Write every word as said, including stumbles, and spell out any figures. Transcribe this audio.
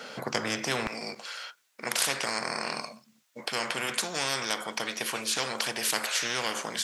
En comptabilité, on on traite un on peut un peu le tout, hein, de la comptabilité fournisseur, on traite des factures, fournisseurs